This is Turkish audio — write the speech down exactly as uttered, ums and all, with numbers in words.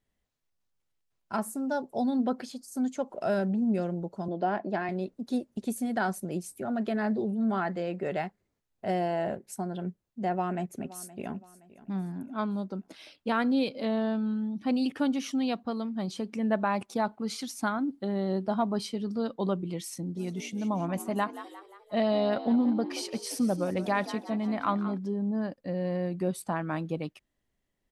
Aslında onun bakış açısını çok e, bilmiyorum bu konuda. Yani iki, ikisini de aslında istiyor ama genelde uzun vadeye göre e, sanırım devam etmek istiyor. Hmm, anladım. Yani em, hani ilk önce şunu yapalım hani şeklinde belki yaklaşırsan e, daha başarılı olabilirsin diye düşündüm ama mesela e, onun bakış açısını da böyle gerçekten hani anladığını e, göstermen gerek.